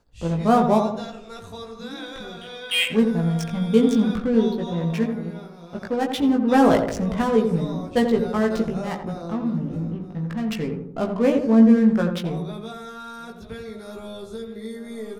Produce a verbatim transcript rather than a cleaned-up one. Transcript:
But above all, with them as convincing proofs of their truth, a collection of relics and talismans such as are to be met with only in Eastern country, of great wonder and virtue.